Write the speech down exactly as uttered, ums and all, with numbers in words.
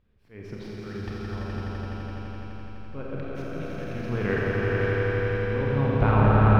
Face of some pretty technology. But a few years later, Wilhelm Bauer